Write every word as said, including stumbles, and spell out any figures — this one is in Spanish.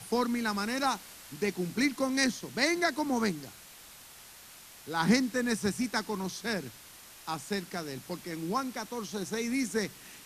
forma y la manera de cumplir con eso, venga como venga. La gente necesita conocer acerca de él, porque en Juan catorce seis dice